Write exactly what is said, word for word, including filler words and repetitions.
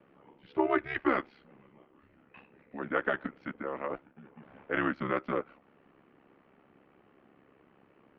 You stole my defense! Boy, that guy couldn't sit down, huh? Anyway, so that's a...